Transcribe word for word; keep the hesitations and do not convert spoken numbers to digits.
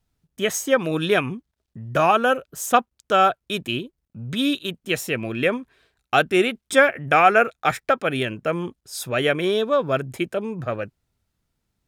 इत्यस्य मूल्यं डालर् सप्त इति बी इत्यस्य मूल्यम् अतिरिच्य डालर् अष्ट पर्यन्तं स्वयमेव वर्धितं भवति।